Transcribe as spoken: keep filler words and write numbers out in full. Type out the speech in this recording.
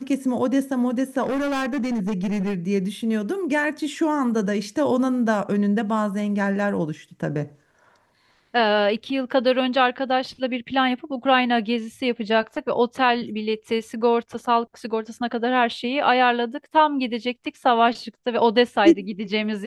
kesimi Odessa, Modessa oralarda denize girilir diye düşünüyordum. Gerçi şu anda da işte onun da önünde bazı engeller oluştu tabii. Ee, iki yıl kadar önce arkadaşlarla bir plan yapıp Ukrayna gezisi yapacaktık ve otel bileti, sigorta, sağlık sigortasına kadar her şeyi ayarladık. Tam gidecektik, savaş çıktı ve Odessa'ydı gideceğimiz